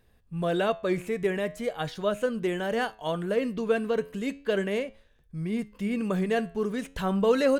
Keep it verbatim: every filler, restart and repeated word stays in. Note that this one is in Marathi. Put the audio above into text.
मला पैसे देण्याचे आश्वासन देणाऱ्या ऑनलाइन दुव्यांवर क्लिक करणे मी तीन महिन्यांपूर्वीच थांबवले होते.